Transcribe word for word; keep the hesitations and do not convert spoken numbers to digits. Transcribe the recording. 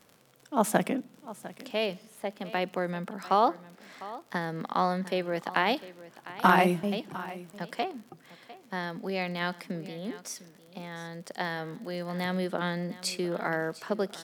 I'll second. I'll second. Okay, second okay. by Board Member second Hall. Board Member Hall. Um, all in favor with aye? Aye. Aye. Aye. Okay. Um, we are now convened, and um, we will now move on to our public